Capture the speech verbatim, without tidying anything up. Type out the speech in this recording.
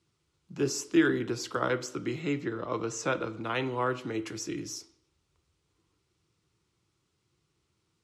This theory describes the behavior of a set of nine large matrices.